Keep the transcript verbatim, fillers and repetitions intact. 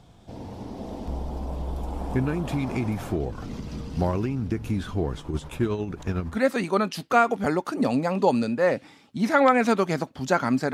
In nineteen eighty-four, Marlene Dickey's horse was killed in a... 그래서 이거는 주가하고 별로 큰 영향도 없는데 이 상황에서도 계속 부자 감세를